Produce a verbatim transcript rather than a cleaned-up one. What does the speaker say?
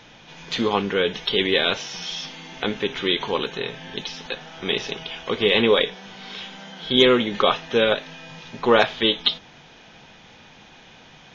two hundred K B S M P three quality. It's amazing. Okay, anyway, here you got the graphic